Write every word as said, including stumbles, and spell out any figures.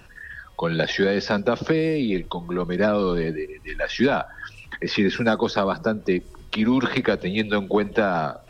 con la ciudad de Santa Fe y el conglomerado de, de, de la ciudad. Es decir, es una cosa bastante quirúrgica teniendo en cuenta